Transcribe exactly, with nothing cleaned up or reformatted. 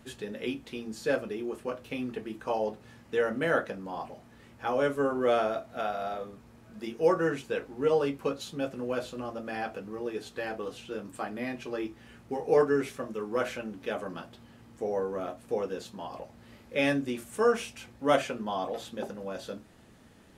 in eighteen seventy with what came to be called their American model. However, uh, uh, the orders that really put Smith and Wesson on the map and really established them financially were orders from the Russian government for, uh, for this model. And the first Russian model, Smith and Wesson,